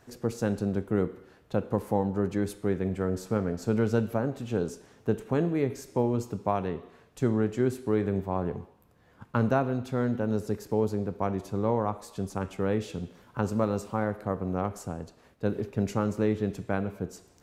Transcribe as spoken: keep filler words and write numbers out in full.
six percent in the group that performed reduced breathing during swimming. So there's advantages that when we expose the body to reduced breathing volume, and that in turn then is exposing the body to lower oxygen saturation as well as higher carbon dioxide, that it can translate into benefits